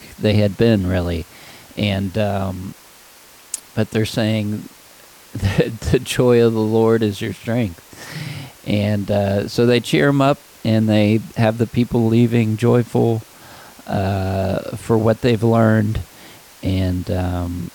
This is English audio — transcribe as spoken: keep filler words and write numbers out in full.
they had been, really. And um, but they're saying that the joy of the Lord is your strength. And uh, so they cheer them up, and they have the people leaving joyful uh, for what they've learned. And um,